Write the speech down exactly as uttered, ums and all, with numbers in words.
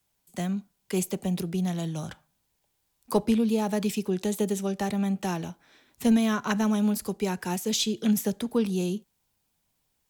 Tem că este pentru binele lor. Copilul ei avea dificultăți de dezvoltare mentală. Femeia avea mai mulți copii acasă și în sătucul ei